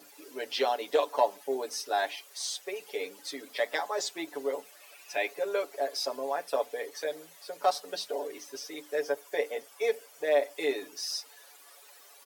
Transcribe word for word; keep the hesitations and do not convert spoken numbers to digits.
Reggiani.com forward slash speaking to check out my speaker reel, take a look at some of my topics and some customer stories to see if there's a fit. And if there is,